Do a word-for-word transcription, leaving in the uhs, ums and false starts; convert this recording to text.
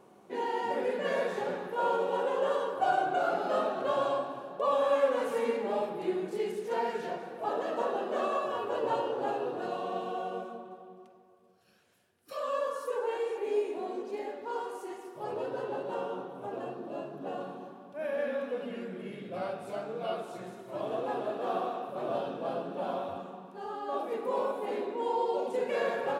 Laughing, walking all together,